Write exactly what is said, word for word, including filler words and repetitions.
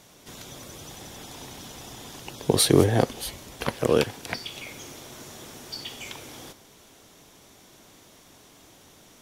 We'll see what happens. Talk to you later.